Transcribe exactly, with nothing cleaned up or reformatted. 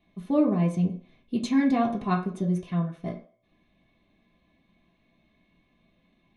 Before rising, he turned out the pockets of his counterfeit.